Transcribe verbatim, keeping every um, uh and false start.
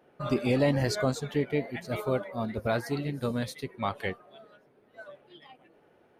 The airline has concentrated its efforts on the Brazilian domestic market.